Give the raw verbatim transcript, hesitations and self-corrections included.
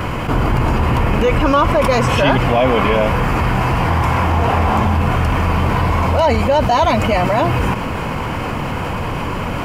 Did it come off that guy's truck? Sheet of plywood, yeah. Well, you got that on camera.